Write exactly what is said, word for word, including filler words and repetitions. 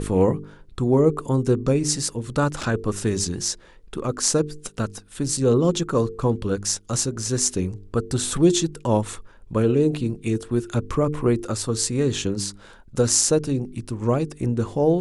four. To work on the basis of that hypothesis, to accept that physiological complex as existing, but to switch it off by linking it with appropriate associations, thus setting it right in the whole